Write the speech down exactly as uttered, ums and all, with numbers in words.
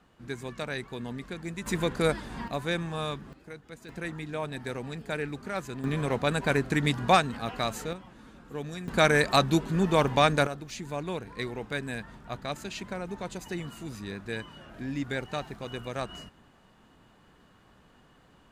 Dezvoltarea economică, gândiți-vă că avem, cred, peste trei milioane de români care lucrează în Uniunea Europeană, care trimit bani acasă, români care aduc nu doar bani, dar aduc și valori europene acasă și care aduc această infuzie de libertate cu adevărat